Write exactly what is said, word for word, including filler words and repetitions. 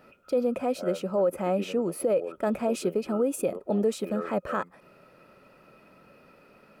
战争开始的时候，我才十五岁，刚开始非常危险，我们都十分害怕。